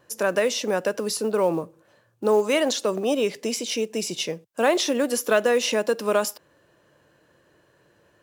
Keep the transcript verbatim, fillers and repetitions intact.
страдающими от этого синдрома. Но уверен, что в мире их тысячи и тысячи. Раньше люди, страдающие от этого расстройства,